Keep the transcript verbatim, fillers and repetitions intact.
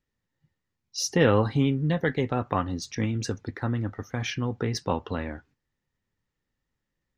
Still, he never gave up on his dreams of becoming a professional baseball player.